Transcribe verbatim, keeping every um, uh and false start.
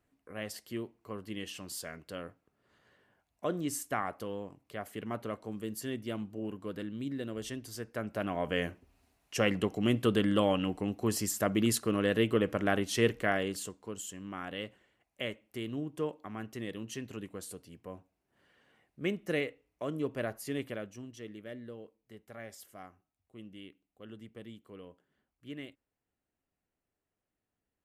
Rescue Coordination Center. Ogni Stato che ha firmato la Convenzione di Amburgo del millenovecentosettantanove, cioè il documento dell'ONU con cui si stabiliscono le regole per la ricerca e il soccorso in mare, è tenuto a mantenere un centro di questo tipo. Mentre ogni operazione che raggiunge il livello de TRESFA, quindi quello di pericolo, viene